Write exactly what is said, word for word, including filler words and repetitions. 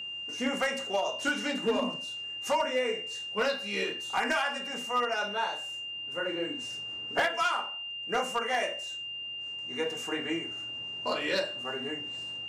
vinte-trois. Tu vinte-quatre. forty-eight. quarante-oito. I know how to do for uh, math. Very good. Hey, Bob! Don't forget, you get the free beer. Oh, yeah. Very good.